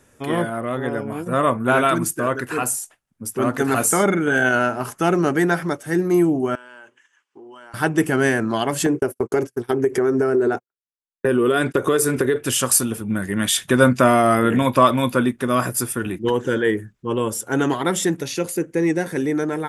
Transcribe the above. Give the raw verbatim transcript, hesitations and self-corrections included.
يا راجل يا آه. محترم، لا انا لا، كنت انا مستواك كنت اتحسن. مستواك كنت اتحسن. محتار آه، اختار ما بين احمد حلمي و... وحد كمان. ما اعرفش انت فكرت في الحد كمان ده ولا لا؟ حلو، لا انت كويس، انت جبت الشخص اللي في دماغي، ماشي كده انت. نقطة نقطة ليك كده، واحد صفر ليك. نقطة ليا خلاص. انا ما اعرفش انت الشخص التاني ده، خليني انا